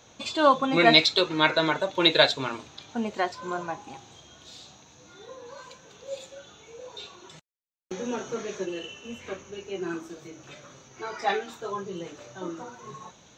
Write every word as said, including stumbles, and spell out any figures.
next Puneeth next ಮಾಡ್ತಾ ಮಾಡ್ತಾ ಪುನೀತ್ ರಾಜ್ಕುಮಾರ್ ಪುನೀತ್ ರಾಜ್ಕುಮಾರ್ ಮಾಡ್ತೀಯ ಇದು ಮಾಡ್ಕೋಬೇಕಂದ್ರೆ ಫೀಸ್ ಕಟ್ಟಬೇಕೇನೋ ಅನ್ಸುತ್ತೆ ನಾವು ಚಾನಲ್ಸ್ ತಗೊಂಡಿಲ್ಲ ಹೌದು